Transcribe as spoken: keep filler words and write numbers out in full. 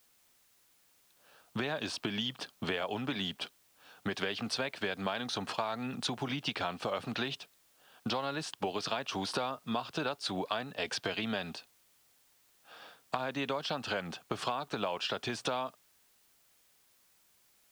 Wer ist beliebt, wer unbeliebt? Mit welchem Zweck werden Meinungsumfragen zu Politikern veröffentlicht? Journalist Boris Reitschuster machte dazu ein Experiment. A R D Deutschland Trend befragte laut Statista